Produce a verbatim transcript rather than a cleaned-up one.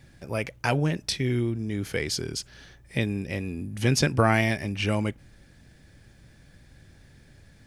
Like, I went to New Faces, and and Vincent Bryant and Joe Mc